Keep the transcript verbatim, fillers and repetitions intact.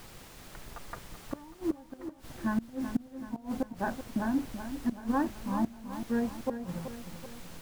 Hand is hold the batsman and right arm break break.